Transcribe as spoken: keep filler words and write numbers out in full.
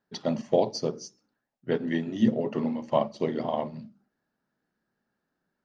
Trend fortsetzt, werden wir nie autonome Fahrzeuge haben.